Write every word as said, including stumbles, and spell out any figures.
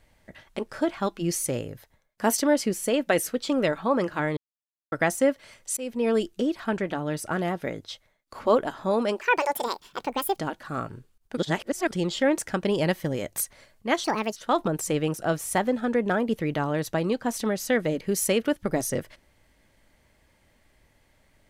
and could help you save. Customers who save by switching their home and car insurance to Progressive save nearly eight hundred dollars on average. Quote a home and car bundle today at progressive dot com. Progressive Insurance Company and Affiliates. National average twelve-month savings of seven hundred ninety-three dollars by new customers surveyed who saved with Progressive.